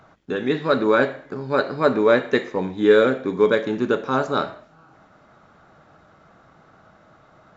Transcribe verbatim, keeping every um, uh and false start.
that means what do I what what do I take from here to go back into the past lah